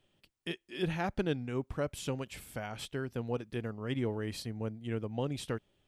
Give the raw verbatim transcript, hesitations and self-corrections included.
it, it happened in no prep so much faster than what it did in radio racing when, you know, the money starts